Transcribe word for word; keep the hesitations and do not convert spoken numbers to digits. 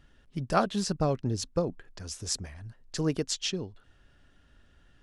He dodges about in his boat, does this man, till he gets chilled.